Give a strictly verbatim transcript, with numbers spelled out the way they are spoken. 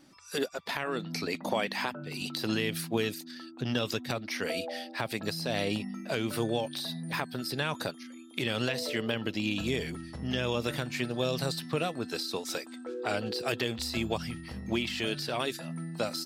apparently quite happy to live with another country having a say over what happens in our country. You know, unless you're a member of the E U, no other country in the world has to put up with this sort of thing. And I don't see why we should either. That's